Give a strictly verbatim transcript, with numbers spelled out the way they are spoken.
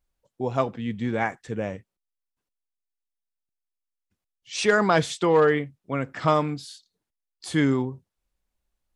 will help you do that today. Share my story when it comes to